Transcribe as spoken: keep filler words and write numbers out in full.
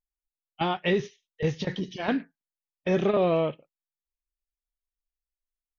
Ah, es, es Jackie Chan. Error.